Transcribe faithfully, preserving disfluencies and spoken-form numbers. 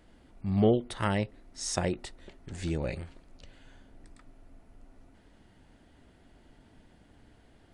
multi-site viewing.